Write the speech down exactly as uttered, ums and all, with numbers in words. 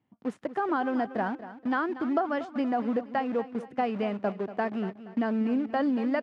ಪುಸ್ತಕ ಮಾರೋನ ಹತ್ರ ನಾನ್ ತುಂಬಾ ವರ್ಷದಿಂದ ಹುಡುಕ್ತಾ ಇರೋ ಪುಸ್ತಕ ಇದೆ ಅಂತ ಗೊತ್ತಾಗಿ ನಂಗ್ ನಿಂತಲ್ ನಿಲ್ಲಕ್